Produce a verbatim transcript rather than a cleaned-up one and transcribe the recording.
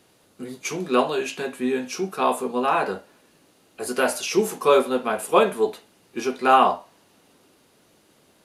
Schon lerne ich nicht wie ein Schuhkauf im Laden. Also dass der Schuhverkäufer nicht mein Freund wird, ist ja klar.